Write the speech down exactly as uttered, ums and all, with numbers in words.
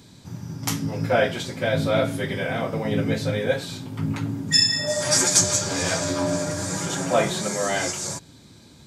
Okay, just in case I have figured it out, I don't want you to miss any of this. Yeah, just placing them around.